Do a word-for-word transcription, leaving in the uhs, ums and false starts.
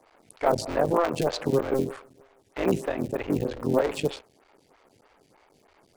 God's never unjust to remove anything that he has graciously